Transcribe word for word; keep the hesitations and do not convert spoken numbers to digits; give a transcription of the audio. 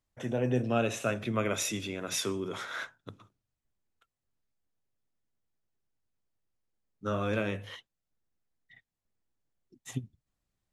Cattedrale del Mare sta in prima classifica in assoluto. No, veramente. Sì.